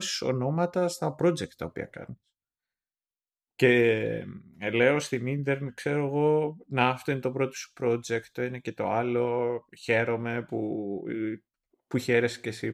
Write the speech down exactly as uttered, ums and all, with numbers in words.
ονόματα στα project τα οποία κάνεις. Και λέω στην ίντερνετ, ξέρω εγώ, να αυτό είναι το πρώτο σου project, το είναι και το άλλο, χαίρομαι που, που χαίρεσαι και εσύ